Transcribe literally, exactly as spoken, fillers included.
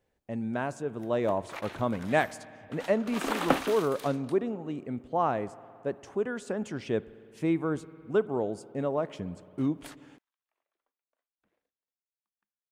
and massive layoffs are coming. Next, an N B C reporter unwittingly implies that Twitter censorship favors liberals in elections. Oops.